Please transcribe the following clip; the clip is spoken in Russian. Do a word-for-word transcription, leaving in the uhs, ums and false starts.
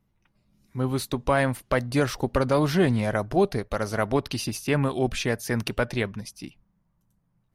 Мы выступаем в поддержку продолжения работы по разработке системы общей оценки потребностей.